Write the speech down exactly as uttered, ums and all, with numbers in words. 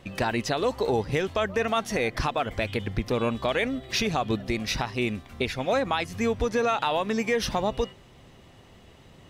গাড়ি চালক ও হেলপারদের মাঝে খাবার প্যাকেট বিতরণ করেন শিহাবুদ্দিন শাহিন। এ সময় মাইজদী উপজেলা আওয়ামী লীগের সভাপতি